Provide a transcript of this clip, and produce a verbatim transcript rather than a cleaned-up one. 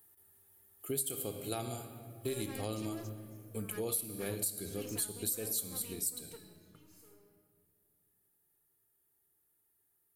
Christopher Plummer, Lily Palmer und Orson Welles gehörten zur Besetzungsliste.